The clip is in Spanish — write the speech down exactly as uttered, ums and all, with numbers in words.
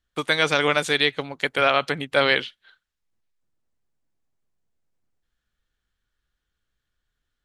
tú tengas alguna serie como que te daba penita ver.